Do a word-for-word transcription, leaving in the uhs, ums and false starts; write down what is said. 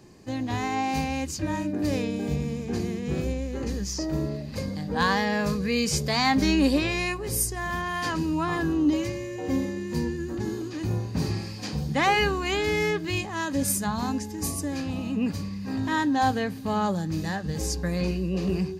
The nights like this, and I'll be standing here with someone new. There will be other songs to sing, another fall, another spring.